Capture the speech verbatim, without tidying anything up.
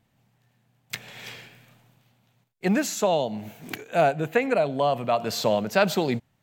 In this psalm, uh, the thing that I love about this psalm, it's absolutely